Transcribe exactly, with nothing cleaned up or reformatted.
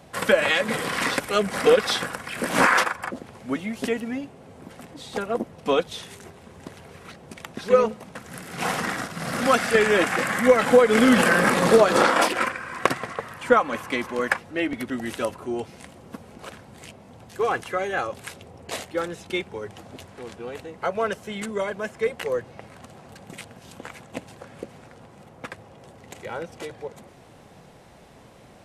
Bag of Butch. What you say to me? Shut up, Butch. Well, I must say this. You are quite a loser, but try out my skateboard. Maybe you can prove yourself cool. Go on, try it out. Get on the skateboard. Don't do anything? I want to see you ride my skateboard. Get on the skateboard.